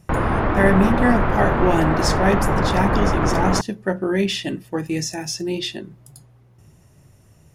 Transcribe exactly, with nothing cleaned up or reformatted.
The remainder of Part One describes the Jackal's exhaustive preparation for the assassination.